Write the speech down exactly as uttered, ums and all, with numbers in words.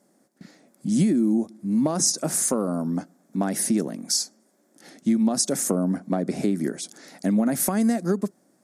You must affirm my feelings. You must affirm my behaviors. And when I find that group of